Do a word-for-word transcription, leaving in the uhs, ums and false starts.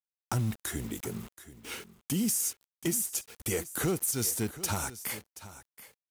ankündigen. Dies ist der kürzeste Tag.